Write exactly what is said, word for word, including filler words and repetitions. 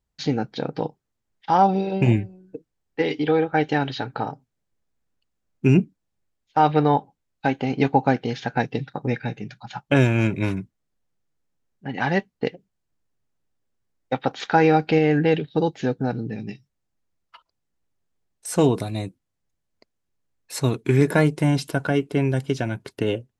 になっちゃうと、サうん。ーブでいろいろ回転あるじゃんか。うんサーブの回転、横回転、下回転とか上回転とかさ。うんうんうん。何あれって、やっぱ使い分けれるほど強くなるんだよね。そうだね。そう、上回転、下回転だけじゃなくて、